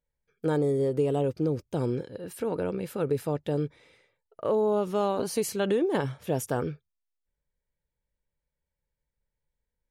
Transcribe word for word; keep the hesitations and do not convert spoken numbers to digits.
När ni delar upp notan frågar de i förbifarten: och vad sysslar du med förresten?